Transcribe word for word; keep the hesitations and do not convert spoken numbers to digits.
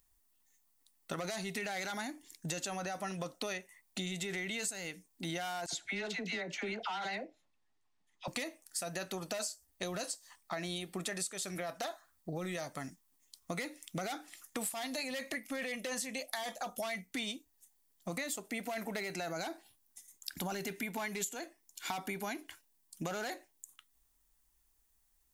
तर बघा ही ती डायग्राम आहे ज्याच्यामध्ये आपण बघतोय की ही जी रेडियस आहे या स्फिअरची ती ऍक्च्युअली आर आहे. ओके, सध्या तुर्तास एवढंच आणि पुढच्या डिस्कशनकडे आता वळूया आपण. ओके, बघा to find the electric field intensity at a point P. Okay, so P point कुठे घेतलाय बघा, तुम्हाला इथे पी पॉइंट दिसतोय, हा पी पॉइंट बरोबर आहे.